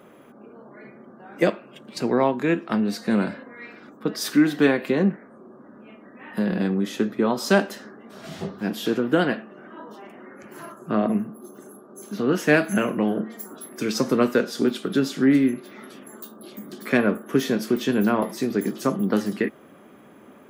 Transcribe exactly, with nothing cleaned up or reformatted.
Yep, so we're all good. I'm just gonna put the screws back in and we should be all set. That should have done it. Um, so this happened, I don't know if there's something off that switch, but just re kind of pushing that switch in and out, it seems like it's something doesn't get